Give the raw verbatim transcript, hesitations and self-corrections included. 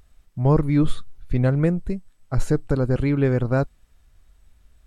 Morbius, finalmente, acepta la terrible verdad.